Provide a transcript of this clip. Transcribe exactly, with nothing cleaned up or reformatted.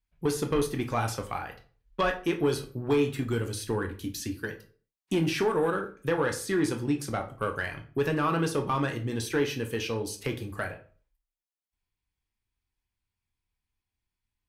was supposed to be classified, but it was way too good of a story to keep secret. In short order, there were a series of leaks about the program, with anonymous Obama administration officials taking credit.